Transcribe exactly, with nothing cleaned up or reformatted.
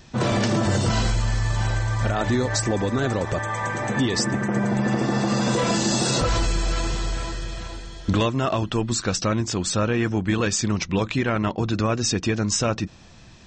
Radio Slobodna Evropa. Vijesti. Glavna autobuska stanica u Sarajevu bila je sinoć blokirana od dvadeset jedan sati.